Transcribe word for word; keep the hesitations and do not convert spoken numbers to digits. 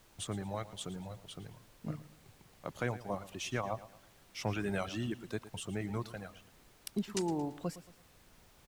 consommer moins, consommer moins, consommer moins. Voilà. Après, on pourra réfléchir à changer d'énergie et peut-être consommer une autre énergie. Il faut procéder.